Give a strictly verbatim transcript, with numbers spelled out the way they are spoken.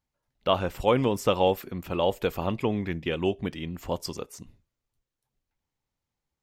Daher freuen wir uns darauf, im Verlauf der Verhandlungen den Dialog mit Ihnen fortzusetzen.